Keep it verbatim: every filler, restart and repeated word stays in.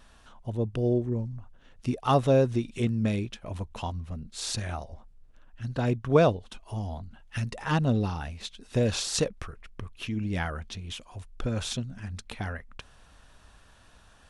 of a ballroom, the other the inmate of a convent cell, and I dwelt on and analysed their separate peculiarities of person and character.